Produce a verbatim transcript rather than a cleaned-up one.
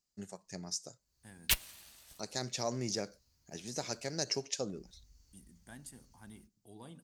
En ufak temasta. Evet. Hakem çalmayacak. Yani bizde hakemler çok çalıyorlar. Bence hani olayın